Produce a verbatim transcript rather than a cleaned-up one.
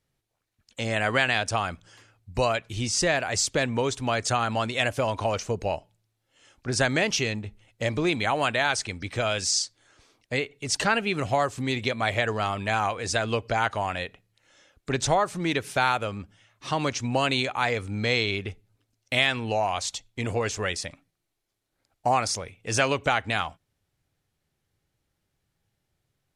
and I ran out of time. But he said, I spend most of my time on the N F L and college football. But as I mentioned, and believe me, I wanted to ask him because it's kind of even hard for me to get my head around now as I look back on it. But it's hard for me to fathom how much money I have made and lost in horse racing. Honestly, as I look back now.